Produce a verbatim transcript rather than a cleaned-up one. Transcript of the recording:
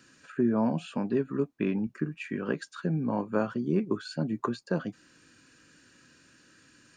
Les influences ont développé une culture extrêmement variée au sein du Costa Rica.